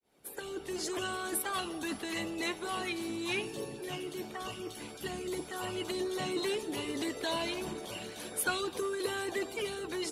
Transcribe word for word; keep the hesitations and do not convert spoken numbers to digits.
صوت ولادة يا